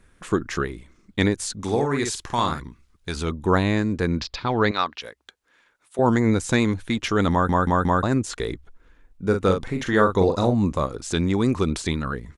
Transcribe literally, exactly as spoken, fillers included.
Fruit tree, in its glorious prime, is a grand and towering object, forming the same feature in a mar mar mar mar landscape that the patriarchal elm does in New England scenery.